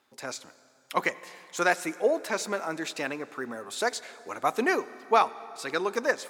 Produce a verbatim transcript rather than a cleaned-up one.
Old Testament. Okay, so that's the Old Testament understanding of premarital sex. What about the New? Well, let's take a look at this.